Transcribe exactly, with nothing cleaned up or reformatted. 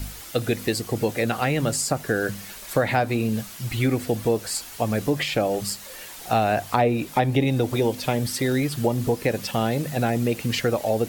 a good physical book. And I am a sucker for having beautiful books on my bookshelves. Uh, I, I'm getting the Wheel of Time series, one book at a time, and I'm making sure that all the